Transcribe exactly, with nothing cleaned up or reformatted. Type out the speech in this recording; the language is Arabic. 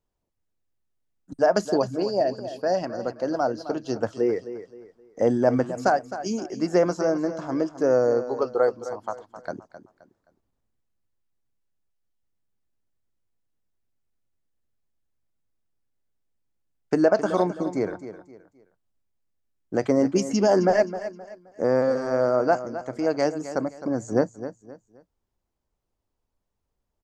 لا بس وهميه، انت مش فاهم، انا بتكلم على الاستورج الداخليه. لما تدفع دي دي زي مثلا ان انت حملت آه، جوجل درايف مثلا فتحتك عليه. في اللابات اخرهم ميتين تيرا، لكن البي سي بقى الماك، آه لا انت فيها جهاز لسه ماك منزلات.